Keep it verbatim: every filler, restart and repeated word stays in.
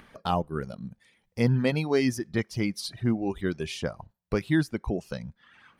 algorithm. In many ways, it dictates who will hear this show. But here's the cool thing.